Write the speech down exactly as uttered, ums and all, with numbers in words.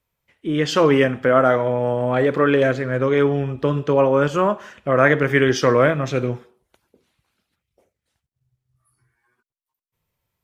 Y eso bien, pero ahora como haya problemas y me toque un tonto o algo de eso, la verdad que prefiero ir solo, ¿eh? No sé tú.